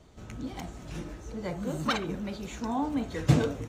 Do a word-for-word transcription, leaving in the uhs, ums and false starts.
Yes. Is that good for you? Make you strong, make your cook